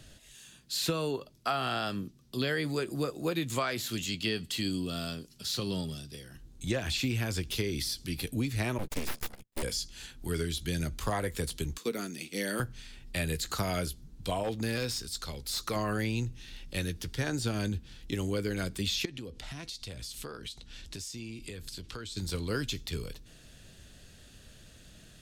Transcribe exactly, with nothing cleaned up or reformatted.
So, um, Larry, what, what what advice would you give to uh, Saloma there? Yeah, she has a case because we've handled cases like this where there's been a product that's been put on the hair and it's caused baldness. It's called scarring, and it depends on, you know, whether or not they should do a patch test first to see if the person's allergic to it.